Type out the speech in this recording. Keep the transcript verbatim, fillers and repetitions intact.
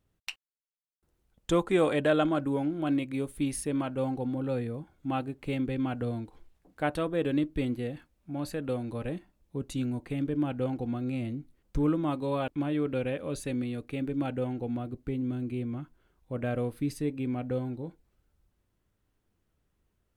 Tokyo e dala maduong' ma nigi ofise madongo moloyo mag kembe madongo. Kata obedo ni pinje mosedongore oting'o kembe madongo mang'eny, thuolo mag ohala mayudore osemiyo kembe madongo mag piny mangima odaro ofisegi madongo.